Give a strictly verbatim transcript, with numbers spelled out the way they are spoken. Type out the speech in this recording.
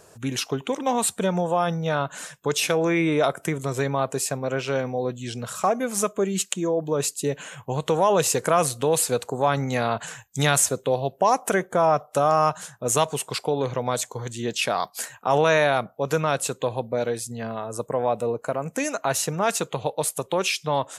більш культурного спрямування, почали активно займатися мережею молодіжних хабів в Запорізькій області, готувалися якраз до святкування Дня Святого Патрика та запуску школи громадського діяча. Але одинадцятого березня запровадили карантин, а сімнадцятого остаточно